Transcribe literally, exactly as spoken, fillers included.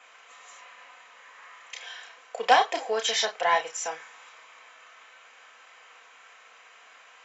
Куда ты хочешь отправиться?